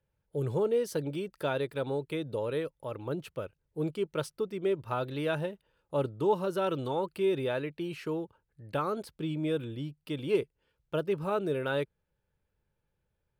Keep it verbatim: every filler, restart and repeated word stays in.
उन्होंने संगीत कार्यक्रमों के दौरे और मंच पर उनकी प्रस्तुति में भाग लिया है और दो हजार नौ के reality show dance premiere league के लिए प्रतिभा निर्णायक।